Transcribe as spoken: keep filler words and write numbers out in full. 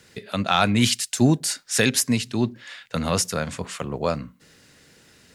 und auch nicht tut, selbst nicht tut, dann hast du einfach verloren.